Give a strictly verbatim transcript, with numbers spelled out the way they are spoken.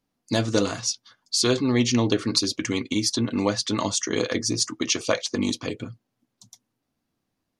Nevertheless, certain regional differences between Eastern and Western Austria exist which affect the newspaper.